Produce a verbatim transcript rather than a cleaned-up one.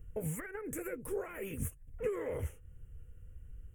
Venom to the grave! Ugh.